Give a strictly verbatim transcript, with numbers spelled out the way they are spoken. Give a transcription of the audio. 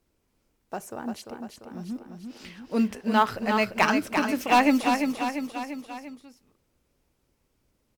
Was so ansteht. Was so ansteht. Mhm. Und, Und noch, noch eine ganz kurze Frage im Schluss.